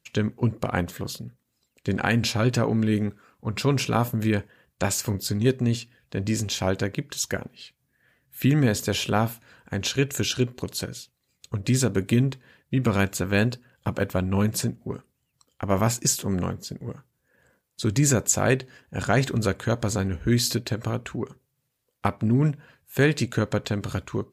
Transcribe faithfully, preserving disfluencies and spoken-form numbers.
stimmen und beeinflussen. Den einen Schalter umlegen und schon schlafen wir, das funktioniert nicht, denn diesen Schalter gibt es gar nicht. Vielmehr ist der Schlaf ein Schritt-für-Schritt-Prozess. Und dieser beginnt, wie bereits erwähnt, ab etwa neunzehn Uhr. Aber was ist um neunzehn Uhr? Zu dieser Zeit erreicht unser Körper seine höchste Temperatur. Ab nun fällt die Körpertemperatur